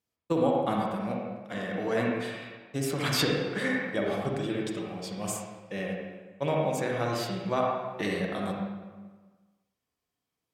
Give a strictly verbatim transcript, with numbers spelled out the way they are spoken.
どうも、あなたの、えー応援、テストラジオ、山本ひろきと申します。えーこの音声配信は、えーあな